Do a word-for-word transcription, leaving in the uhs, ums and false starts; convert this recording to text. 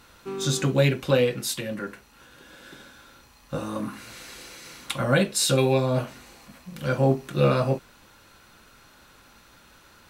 It's just a way to play it in standard. Um, all right, so uh, I hope. Uh, hope